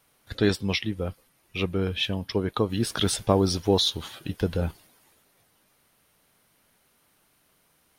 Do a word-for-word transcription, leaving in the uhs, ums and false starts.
"Jak to jest możliwe, żeby się człowiekowi iskry sypały z włosów itd."